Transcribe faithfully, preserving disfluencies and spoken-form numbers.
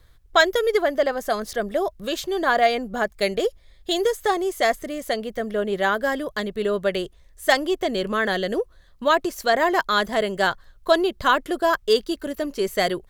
పంతొమ్మిది వందలవ సంవత్సరంలో విష్ణు నారాయణ్ భాత్ఖండె హిందుస్తానీ శాస్త్రీయ సంగీతంలోని రాగాలు అని పిలువబడే సంగీత నిర్మాణాలను, వాటి స్వరాల ఆధారంగా కొన్ని ఠాట్లుగా ఏకీకృతం చేశారు.